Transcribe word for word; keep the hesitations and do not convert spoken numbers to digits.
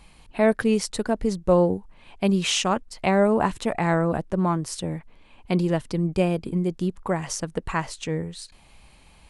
Heracles took up his bow, and he shot arrow after arrow at the monster, and he left him dead in the deep grass of the pastures.